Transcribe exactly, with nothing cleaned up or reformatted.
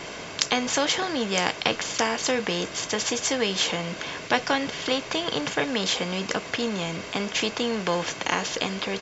And social media exacerbates the situation by conflating information with opinion and treating both as entertainment.